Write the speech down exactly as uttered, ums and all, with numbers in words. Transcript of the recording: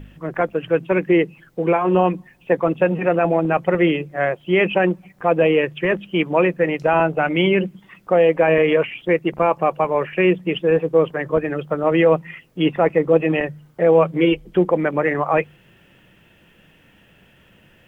u Katoličkoj crkvi uglavnom se koncentriramo na prvi siječanj kada je svjetski molitveni dan za mir kojega je još sveti papa Pavao šesti šezdeset osme godine ustanovio i svake godine evo mi tu komemoriramo.